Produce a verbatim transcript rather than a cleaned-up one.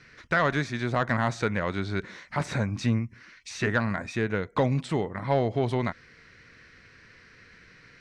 待会就其实就是要跟他深聊，就是他曾经斜杠哪些的工作，然后或者说哪。